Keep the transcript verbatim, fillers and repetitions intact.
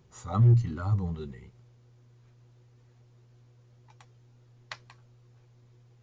femme qui l'a abandonné.